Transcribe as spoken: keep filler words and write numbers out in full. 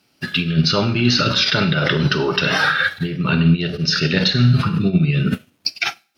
dienen Zombies als Standarduntote, neben animierten Skeletten und Mumien.